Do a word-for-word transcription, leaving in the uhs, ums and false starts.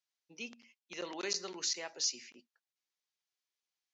Índic i de l'oest de l'Oceà Pacífic.